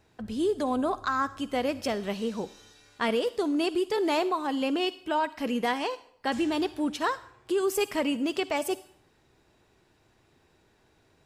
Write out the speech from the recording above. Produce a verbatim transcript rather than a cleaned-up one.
अभी दोनों आग की तरह जल रहे हो। अरे तुमने भी तो नए मोहल्ले में एक प्लॉट खरीदा है, कभी मैंने पूछा कि उसे खरीदने के पैसे